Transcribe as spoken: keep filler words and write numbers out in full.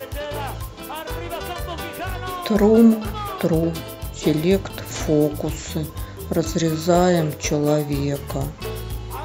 Трум-трум. Селект фокусы. Разрезаем человека.